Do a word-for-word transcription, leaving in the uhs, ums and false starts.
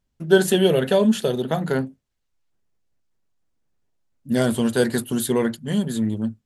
Türkleri seviyorlar ki almışlardır kanka. Yani sonuçta herkes turist olarak gitmiyor ya bizim gibi.